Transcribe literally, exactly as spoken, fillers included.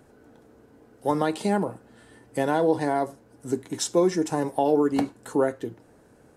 on my camera, and I will have the exposure time already corrected.